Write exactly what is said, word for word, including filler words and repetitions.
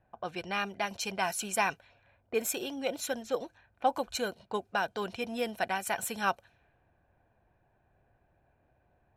ở Việt Nam đang trên đà suy giảm. Tiến sĩ Nguyễn Xuân Dũng, Phó Cục trưởng Cục Bảo tồn Thiên nhiên và Đa dạng sinh học,